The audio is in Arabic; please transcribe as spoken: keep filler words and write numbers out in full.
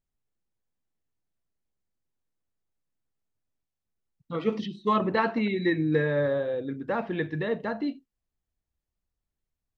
ما شفتش الصور بتاعتي لل للبتاع في الابتدائي بتاعتي.